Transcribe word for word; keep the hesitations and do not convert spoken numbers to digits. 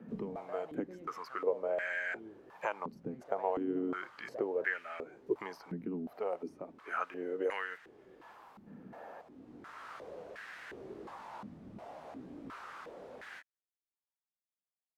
de texter som skulle vara med N-texten var ju i stora delar åtminstone grovt översatt. Vi hade ju, vi har ju